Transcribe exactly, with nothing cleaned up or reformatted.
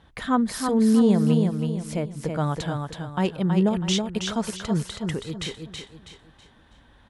Come so near me, said the garter. I am not accustomed to it.